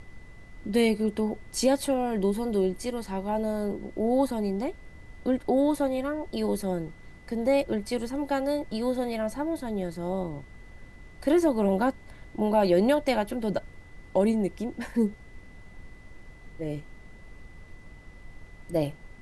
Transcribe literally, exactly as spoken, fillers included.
네, 그리고 또 지하철 노선도 을지로 사 가는 오 호선인데 을, 오 호선이랑 이 호선. 근데 을지로 삼 가는 이 호선이랑 삼 호선이어서 그래서 그런가? 뭔가 연령대가 좀 더 어린 느낌? 네. 네.